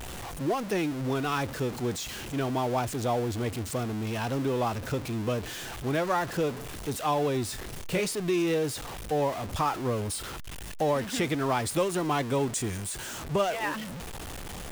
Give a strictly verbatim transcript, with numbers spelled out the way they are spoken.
One thing when I cook, which, you know, my wife is always making fun of me. I don't do a lot of cooking, but whenever I cook, it's always quesadillas or a pot roast or chicken and rice. Those are my go-tos. But yeah.